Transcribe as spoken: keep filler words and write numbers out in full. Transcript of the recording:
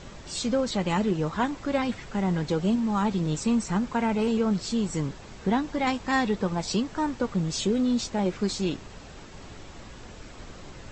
指導者であるヨハン・クライフからの助言もありにせんさんからゼロよんシーズン、フランク・ライカールトが新監督に就任した エフシー。